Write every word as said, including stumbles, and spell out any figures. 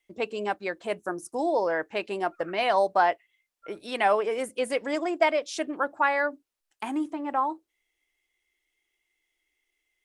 picking up your kid from school or picking up the mail, but you know, is, is it really that it shouldn't require anything at all?